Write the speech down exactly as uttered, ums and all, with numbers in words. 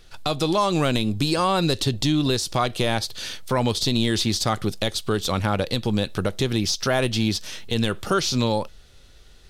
of the long-running Beyond the To-Do List podcast. For almost ten years, he's talked with experts on how to implement productivity strategies in their personal